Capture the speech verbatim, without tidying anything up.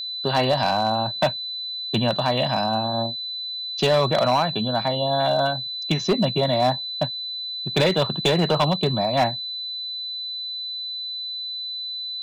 tôi hay á hả kiểu như là tôi hay á hả treo kẹo nó kiểu như là hay uh, skin ship này kia nè. Cái đấy tôi cái đấy thì tôi không có kiên mẹ nha.